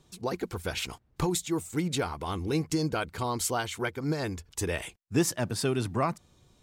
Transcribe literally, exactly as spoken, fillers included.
like a professional. Post your free job on linkedin dot com slash recommend today. This episode is brought